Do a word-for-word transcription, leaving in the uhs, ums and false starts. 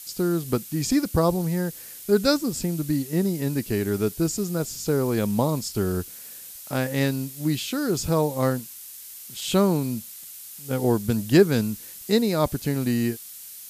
But do you see the problem here? There doesn't seem to be any indicator that this is necessarily a monster, uh, and we sure as hell aren't shown or been given any opportunity